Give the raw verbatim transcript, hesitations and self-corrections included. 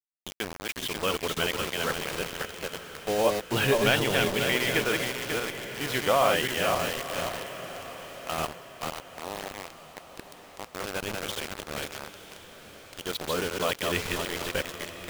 automatically and everything. Or manually, when you get the, use your guide, yeah. Um, that interesting, right? You just load it like other things you expect.